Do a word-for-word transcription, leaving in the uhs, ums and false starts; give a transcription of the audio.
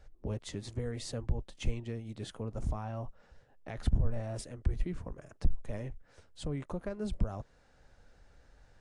which is very simple to change it. You just go to the file, export as M P three format. Okay, so you click on this browse.